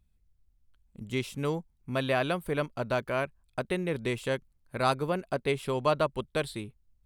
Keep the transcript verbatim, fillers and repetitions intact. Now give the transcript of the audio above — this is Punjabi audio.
ਜਿਸ਼ਨੂ ਮਲਿਆਲਮ ਫਿਲਮ ਅਦਾਕਾਰ ਅਤੇ ਨਿਰਦੇਸ਼ਕ ਰਾਘਵਨ ਅਤੇ ਸ਼ੋਭਾ ਦਾ ਪੁੱਤਰ ਸੀ।